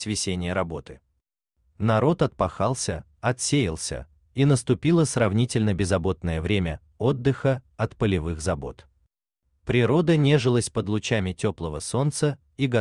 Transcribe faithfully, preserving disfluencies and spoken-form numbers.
весенней работы. Народ отпахался, отсеялся, и наступило сравнительно беззаботное время отдыха от полевых забот. Природа нежилась под лучами теплого солнца и